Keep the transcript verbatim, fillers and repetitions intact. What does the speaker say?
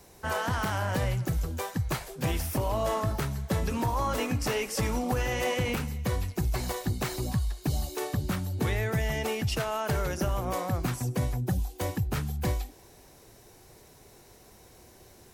Before the morning takes you away, we're in each other's arms.